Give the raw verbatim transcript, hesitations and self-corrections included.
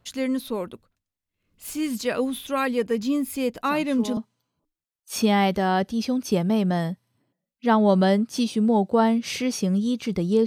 görüşlerini sorduk. Sizce Avustralya'da cinsiyet ayrımcılığı 亲爱的弟兄姐妹们，让我们继续默观施行医治的耶